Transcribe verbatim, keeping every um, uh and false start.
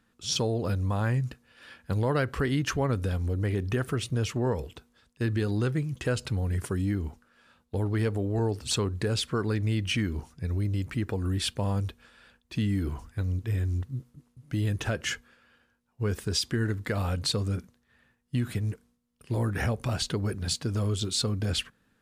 soul, and mind. And Lord, I pray each one of them would make a difference in this world. They'd be a living testimony for you. Lord, we have a world that so desperately needs you, and we need people to respond to you and, and be in touch with the Spirit of God so that you can, Lord, help us to witness to those that so desperate.